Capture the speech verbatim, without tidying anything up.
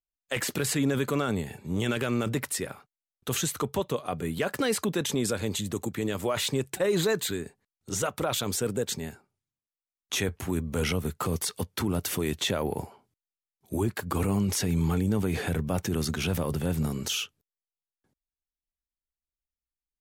Ekspresyjne wykonanie, nienaganna dykcja. To wszystko po to, aby jak najskuteczniej zachęcić do kupienia właśnie tej rzeczy. Zapraszam serdecznie. Ciepły, beżowy koc otula twoje ciało. Łyk gorącej, malinowej herbaty rozgrzewa od wewnątrz.